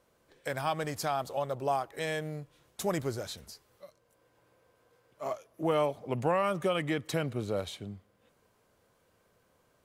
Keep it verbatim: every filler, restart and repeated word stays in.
And how many times on the block in twenty possessions? Uh, well, LeBron's going to get ten possessions.